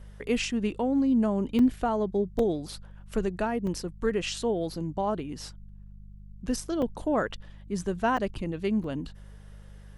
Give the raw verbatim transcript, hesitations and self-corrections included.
issue the only known infallible bulls for the guidance of British souls and bodies. This little court is the Vatican of England.